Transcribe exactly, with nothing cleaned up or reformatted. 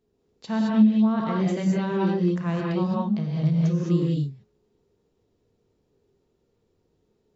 Chan Minhwa, Alexandra Lee Kai Tong, and Andrew Lee.